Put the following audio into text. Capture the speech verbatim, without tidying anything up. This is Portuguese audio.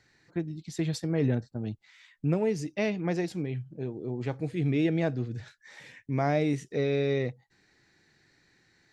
acredito que seja semelhante também. Não existe... É, mas é isso mesmo. Eu, eu já confirmei a minha dúvida. Mas é...